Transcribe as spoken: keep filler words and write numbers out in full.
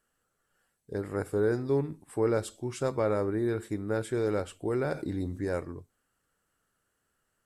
El referéndum fue la excusa para abrir el gimnasio de la escuela y limpiarlo.